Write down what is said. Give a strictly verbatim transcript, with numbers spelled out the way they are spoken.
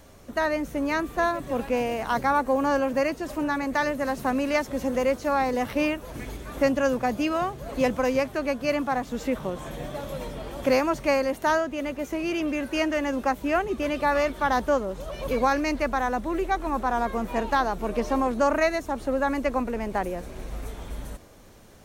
De enseñanza porque acaba con uno de los derechos fundamentales de las familias, que es el derecho a elegir centro educativo y el proyecto que quieren para sus hijos. Creemos que el Estado tiene que seguir invirtiendo en educación y tiene que haber para todos, igualmente para la pública como para la concertada, porque somos dos redes absolutamente complementarias.